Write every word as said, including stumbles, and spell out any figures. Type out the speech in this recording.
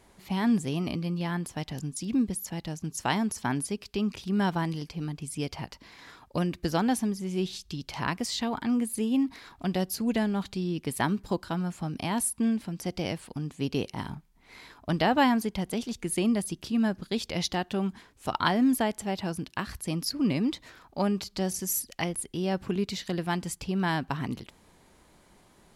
Fernsehen in den Jahren zweitausendsieben bis zweitausendzweiundzwanzig den Klimawandel thematisiert hat. Und besonders haben sie sich die Tagesschau angesehen und dazu dann noch die Gesamtprogramme vom Ersten, vom Z D F und W D R. Und dabei haben sie tatsächlich gesehen, dass die Klimaberichterstattung vor allem seit zweitausendachtzehn zunimmt und dass es als eher politisch relevantes Thema behandelt wird.